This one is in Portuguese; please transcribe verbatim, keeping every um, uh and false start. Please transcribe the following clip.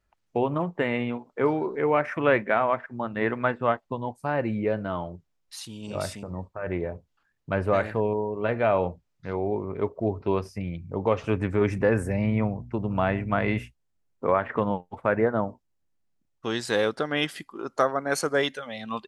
Ou não tenho. Eu, eu acho legal, acho maneiro, mas eu acho que eu não faria, não. Eu Sim, acho que eu sim. não faria. Mas eu É, acho legal. Eu, eu curto, assim. Eu gosto de ver os desenhos, tudo mais, mas eu acho que eu não faria, não. pois é, eu também fico, eu tava nessa daí também.